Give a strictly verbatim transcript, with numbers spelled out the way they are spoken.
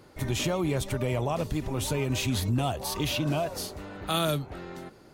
to the show yesterday, a lot of people are saying she's nuts. Is she nuts? Um,